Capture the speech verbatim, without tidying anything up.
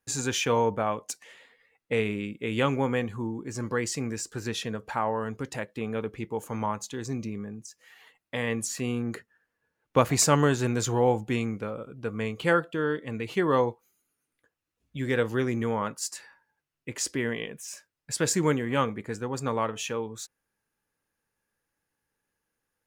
This is a show about a, a young woman who is embracing this position of power and protecting other people from monsters and demons, and seeing Buffy Summers in this role of being the, the main character and the hero. You get a really nuanced experience, especially when you're young, because there wasn't a lot of shows